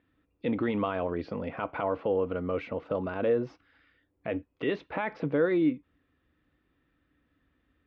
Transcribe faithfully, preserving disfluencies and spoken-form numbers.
in Green Mile recently, how powerful of an emotional film that is. And this packs a very